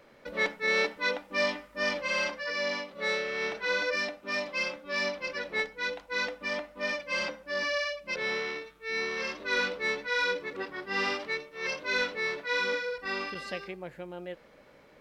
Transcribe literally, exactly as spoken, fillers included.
Sacré machin ma mettre.